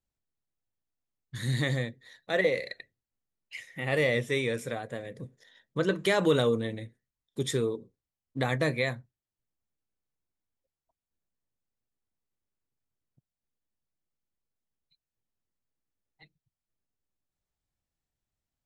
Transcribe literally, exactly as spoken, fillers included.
अरे, अरे ऐसे ही हंस रहा था मैं तो। मतलब क्या बोला उन्होंने, कुछ डांटा क्या?